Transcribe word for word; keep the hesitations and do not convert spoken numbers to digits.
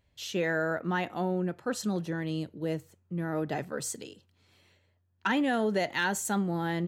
share my own personal journey with neurodiversity. I know that as someone